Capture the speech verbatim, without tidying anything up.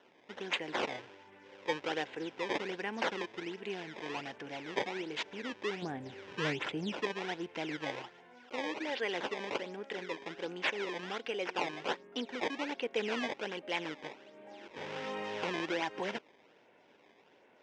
desde el ser. Con cada fruto celebramos el equilibrio entre la naturaleza y el espíritu humano, la esencia de la vitalidad. Todas las relaciones se nutren del compromiso y el amor que les damos, inclusive la que tenemos con el planeta. La idea puede